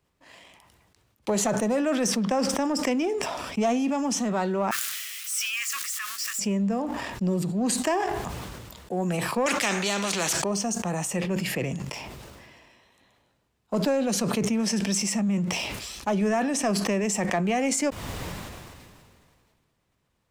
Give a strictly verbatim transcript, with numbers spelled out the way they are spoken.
pues a tener los resultados que estamos teniendo. Y ahí vamos a evaluar si eso que estamos haciendo nos gusta o mejor cambiamos las cosas para hacerlo diferente. Otro de los objetivos es precisamente ayudarles a ustedes a cambiar ese